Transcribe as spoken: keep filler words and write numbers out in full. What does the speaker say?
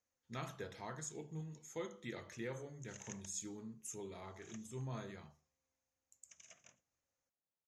Nach der Tagesordnung folgt die Erklärung der Kommission zur Lage in Somalia.